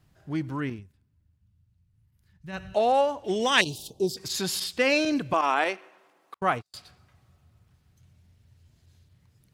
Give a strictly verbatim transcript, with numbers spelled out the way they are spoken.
we breathe. That all life is sustained by Christ.